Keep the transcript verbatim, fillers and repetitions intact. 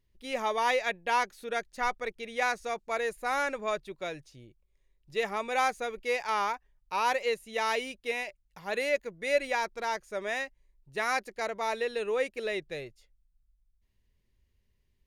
कि हवाइ अड्डाक सुरक्षा प्रक्रियासँ परेशान भऽ चुकल छी जे हमरा सभकेँ आ आर एशियाइ केँ हरेक बेर यात्राक समय जाँच करबा लेल रोकि लैत अछि।